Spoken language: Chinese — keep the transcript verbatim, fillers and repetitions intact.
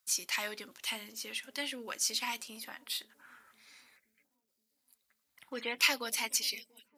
起他有点不太能接受，但是我其实还挺喜欢吃的。我觉得泰国菜其实